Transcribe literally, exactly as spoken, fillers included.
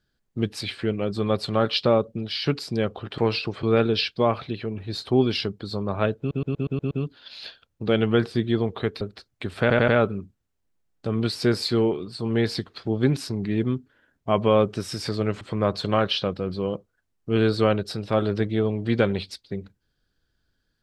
mit sich führen. Also Nationalstaaten schützen ja kulturelle, sprachliche und historische Besonderheiten und eine Weltregierung könnte halt gefährden. Dann müsste es so, so mäßig Provinzen geben, aber das ist ja so eine von Nationalstaat, also würde so eine zentrale Regierung wieder nichts bringen.